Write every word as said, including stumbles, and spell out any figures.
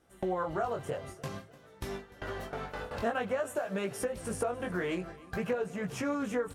or relatives. And I guess that makes sense to some degree, because you choose your